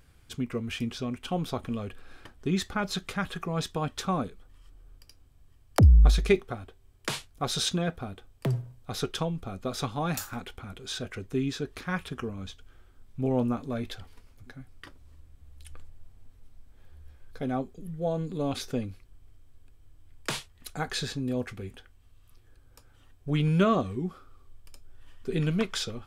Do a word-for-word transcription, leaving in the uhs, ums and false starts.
me drum machine designer toms I can load. These pads are categorised by type. That's a kick pad, that's a snare pad, that's a tom pad, that's a hi-hat pad, et cetera. These are categorised. More on that later. Okay. Okay, now one last thing. Accessing the Ultrabeat. We know that in the mixer